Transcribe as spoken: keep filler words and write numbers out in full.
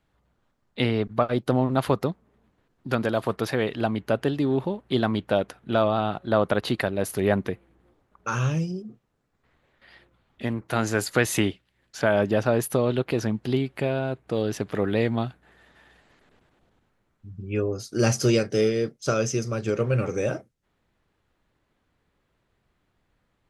Eh, va y toma una foto donde la foto se ve la mitad del dibujo y la mitad la, la otra chica, la estudiante. Ay, Entonces, pues sí, o sea, ya sabes todo lo que eso implica, todo ese problema. Dios. ¿La estudiante sabe si es mayor o menor de edad?